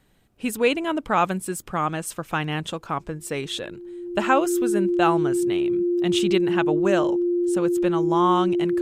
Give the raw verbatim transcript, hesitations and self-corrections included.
He's waiting on the province's promise for financial compensation. The house was in Thelma's name, and she didn't have a will, so it's been a long and